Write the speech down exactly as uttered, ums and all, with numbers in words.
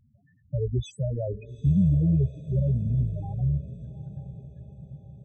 I just felt like,